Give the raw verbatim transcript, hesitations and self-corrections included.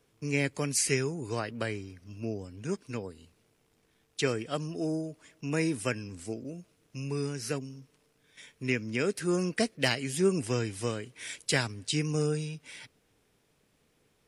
Nghe con sếu gọi bầy mùa nước nổi, trời âm u, mây vần vũ, mưa rông. Niềm nhớ thương cách đại dương vời vợi, chàm chim ơi,